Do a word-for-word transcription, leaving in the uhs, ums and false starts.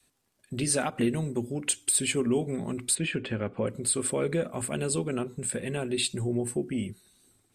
Diese Ablehnung beruht Psychologen und Psychotherapeuten zufolge auf einer sogenannten verinnerlichten Homophobie.